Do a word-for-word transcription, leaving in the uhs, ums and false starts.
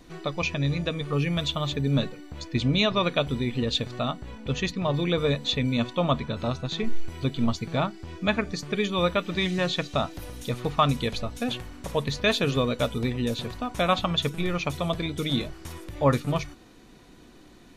οκτακόσια ενενήντα μικροσύμενς ανά σεντιμέτρο. Στις μία δώδεκα του δύο χιλιάδες επτά το σύστημα δούλευε σε ημιαυτόματη κατάσταση, δοκιμαστικά, μέχρι τις τρεις δώδεκα του δύο χιλιάδες επτά και αφού φάνηκε ευσταθές, από τις τέσσερις δώδεκα του δύο χιλιάδες επτά περάσαμε σε πλήρως αυτόματη λειτουργία. Ο ρυθμός